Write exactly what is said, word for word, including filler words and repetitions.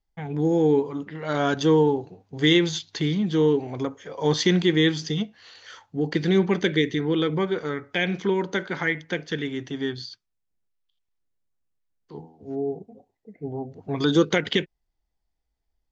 वो अ, जो वेव्स थी, जो मतलब ओशियन की वेव्स थी, वो कितनी ऊपर तक गई थी? वो लगभग टेन फ्लोर तक हाइट तक चली गई थी वेव्स। तो वो वो मतलब जो तट के